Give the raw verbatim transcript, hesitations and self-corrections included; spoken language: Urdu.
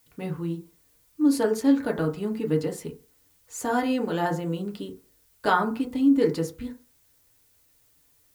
میں ہوئی مسلسل کٹوتیوں کی وجہ سے سارے ملازمین کی کام کے تئیں دلچسپی